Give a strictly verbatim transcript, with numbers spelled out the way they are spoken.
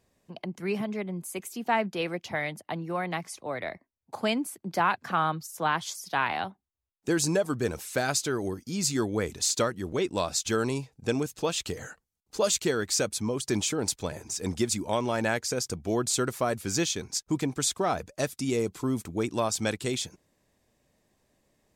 and three sixty-five day returns on your next order. Quince.com slash style. There's never been a faster or easier way to start your weight loss journey than with PlushCare. PlushCare accepts most insurance plans and gives you online access to board-certified physicians who can prescribe F D A-approved weight loss medication.